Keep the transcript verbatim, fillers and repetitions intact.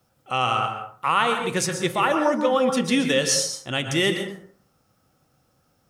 Uh, I, because if, if I were going to do this, and I did